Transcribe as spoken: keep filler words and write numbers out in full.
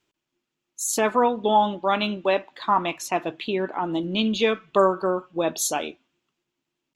Several long-running web comics have appeared on the Ninja Burger website.